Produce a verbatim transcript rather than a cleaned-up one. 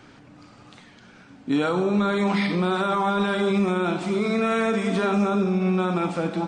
يوم يحمى عليها في نار جهنم فتكون